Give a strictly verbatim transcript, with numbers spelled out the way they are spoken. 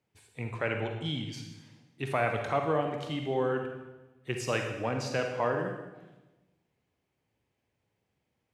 incredible ease. If I have a cover on the keyboard, it's like one step harder.